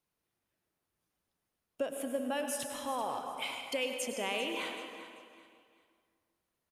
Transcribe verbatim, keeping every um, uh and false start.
But for the most part, day to day,